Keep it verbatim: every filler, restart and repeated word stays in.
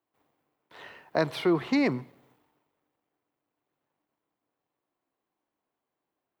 And through him,